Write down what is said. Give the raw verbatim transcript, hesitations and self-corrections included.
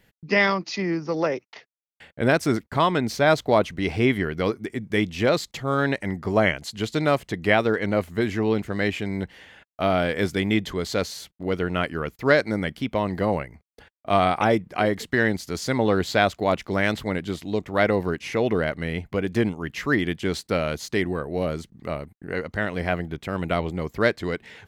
down to the lake. And that's a common Sasquatch behavior. They'll, they just turn and glance, just enough to gather enough visual information uh, as they need to assess whether or not you're a threat, and then they keep on going. Uh, I, I experienced a similar Sasquatch glance when it just looked right over its shoulder at me, but it didn't retreat. It just uh, stayed where it was, uh, apparently having determined I was no threat to it.